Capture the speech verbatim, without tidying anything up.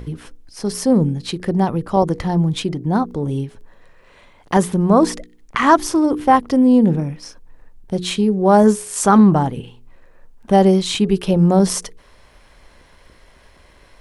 so soon that she could not recall the time when she did not believe, as the most absolute fact in the universe, that she was somebody. That is, she became most